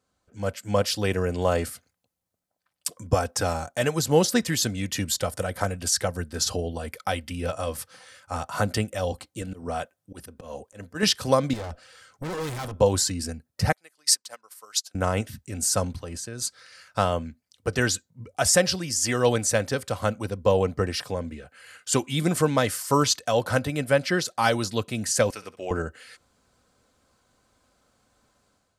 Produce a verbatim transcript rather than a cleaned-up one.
much, much later in life. But, uh, and it was mostly through some YouTube stuff that I kind of discovered this whole like idea of uh, hunting elk in the rut with a bow. And in British Columbia, we don't really have a bow season. Technically September first to ninth in some places. Um, but there's essentially zero incentive to hunt with a bow in British Columbia. So even from my first elk hunting adventures, I was looking south of the border.